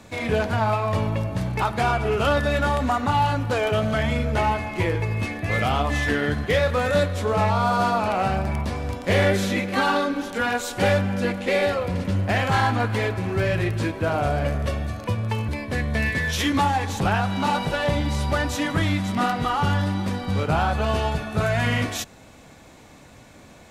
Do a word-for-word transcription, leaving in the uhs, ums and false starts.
I've got loving on my mind that I may not get, but I'll sure give it a try. Here she comes, dressed fit to kill, and I'm a-getting ready to die. She might slap my face when she reads my mind, but I don't think she